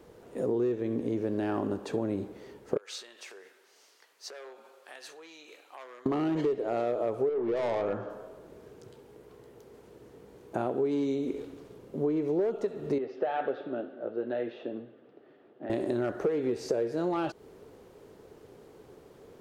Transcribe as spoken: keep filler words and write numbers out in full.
living even now in the twenty-first century. So as we are reminded of, of where we are, uh, we, we've looked at the establishment of the nation in our previous studies. In the last